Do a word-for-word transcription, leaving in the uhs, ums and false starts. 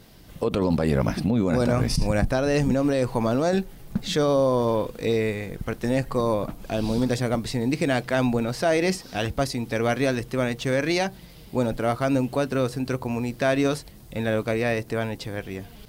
Otro compañero más. Muy buenas bueno, tardes. Buenas tardes, mi nombre es Juan Manuel. Yo eh, pertenezco al Movimiento Allá Campesino Indígena acá en Buenos Aires, al espacio interbarrial de Esteban Echeverría, bueno, trabajando en cuatro centros comunitarios en la localidad de Esteban Echeverría.